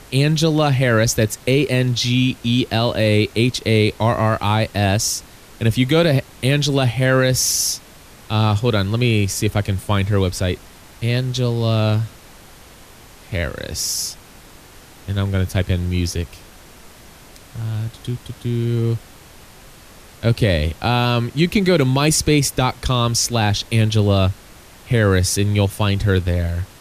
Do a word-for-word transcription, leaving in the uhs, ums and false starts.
Angela Harris. That's A N G E L A H A R R I S. And if you go to Angela Harris, uh, hold on, let me see if I can find her website. Angela Harris. And I'm going to type in music. Uh, doo, doo, doo. Okay. Um, you can go to myspace.com slash Angela Harris and you'll find her there.